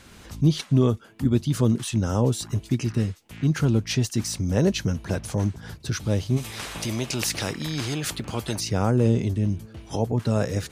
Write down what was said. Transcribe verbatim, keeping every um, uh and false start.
Nicht nur über die von Synaos entwickelte Intralogistics Management Platform zu sprechen, die mittels K I hilft, die Potenziale in den Roboter F